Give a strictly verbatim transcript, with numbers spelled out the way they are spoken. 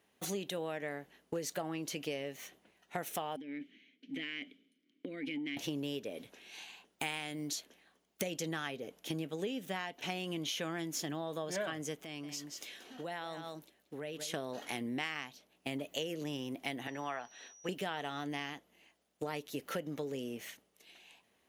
lovely daughter was going to give her father that organ that he needed. And they denied it. Can you believe that? Paying insurance and all those yeah. kinds of things. Well, Rachel and Matt and Aileen and Honora, we got on that like you couldn't believe.